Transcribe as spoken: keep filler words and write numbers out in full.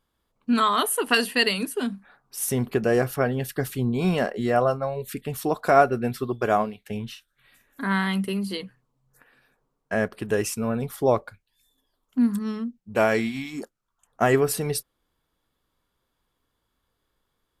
Nossa, faz diferença? Sim, porque daí a farinha fica fininha e ela não fica enflocada dentro do brownie, entende? Ah, entendi. É, porque daí senão ela enfloca. Uhum. Daí, aí você mistura